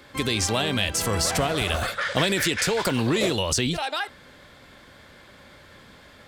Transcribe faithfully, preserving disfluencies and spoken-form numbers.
Look at these lamb ads for Australia Day. I mean, if you're talking real Aussie... G'day, mate.